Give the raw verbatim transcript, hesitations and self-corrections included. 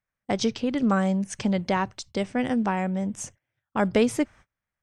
Educated minds can adapt different environments, are basic